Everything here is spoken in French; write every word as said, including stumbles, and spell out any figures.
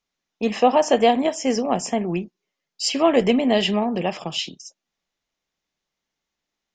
Il fera sa dernière saison à Saint-Louis, suivant le déménagement de la franchise.